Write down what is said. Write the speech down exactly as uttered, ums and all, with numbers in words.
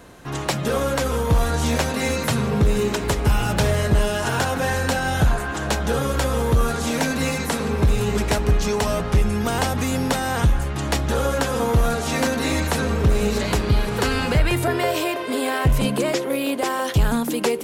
Don't know what you did to me. Abena, Abena. Don't know what you did to me. We can put you up in my bima. Don't know what you did to me. Mm, baby, from your hit me, I forget reader. Can't forget